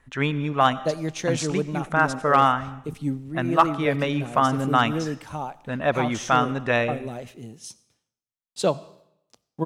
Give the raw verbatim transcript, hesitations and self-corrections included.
Dream you light, that your treasure and sleep would not you fast for aye, if you really and luckier may you find the night really than ever you found the day. Our life is. So, we're